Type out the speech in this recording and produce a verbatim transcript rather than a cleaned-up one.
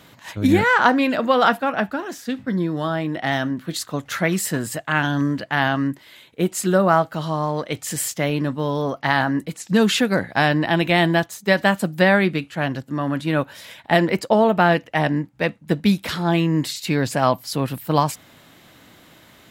So, yeah. yeah, I mean, well, I've got I've got a super new wine, um, which is called Traces, and um, it's low alcohol, it's sustainable, um, it's no sugar, and and again, that's that, that's a very big trend at the moment, you know, and it's all about um, the be kind to yourself sort of philosophy.